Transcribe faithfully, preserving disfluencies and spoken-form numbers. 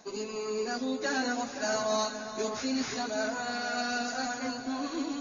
إِنَّهُ كَانَ غَفَّارًا يُرْسِلِ السَّمَاءَ عَلَيْكُم